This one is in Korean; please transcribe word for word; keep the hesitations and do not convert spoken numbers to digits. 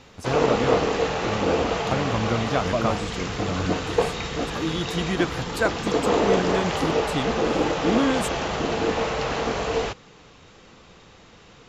세워라면 다른 감정이지 않을까 생각합니다. 이 디비를 바짝 뒤쫓고 있는 두 팀 오늘